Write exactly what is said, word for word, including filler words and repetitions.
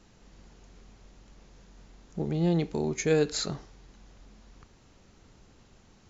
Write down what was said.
у меня не получается